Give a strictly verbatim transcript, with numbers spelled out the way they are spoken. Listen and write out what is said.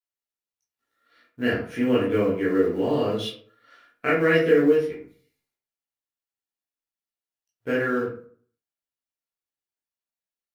Now, if you want to go and get rid of laws, I'm right there with you. Better